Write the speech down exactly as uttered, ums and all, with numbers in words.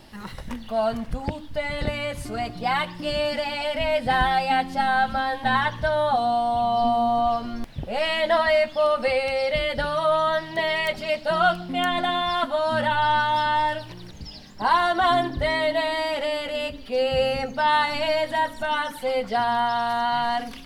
Con tutte le sue chiacchiere Resaia ci ha mandato e noi povere donne ci tocca lavorare a mantenere ricchi in paese a passeggiare.